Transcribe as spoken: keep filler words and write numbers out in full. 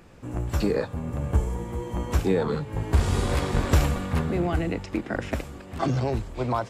Yeah. Yeah, man. We wanted it to be perfect. I'm home with my